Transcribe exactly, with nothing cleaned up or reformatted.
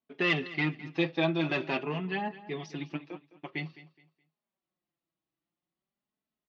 Estoy, que estoy esperando el Deltarune ya, que vamos a salir pronto, por fin.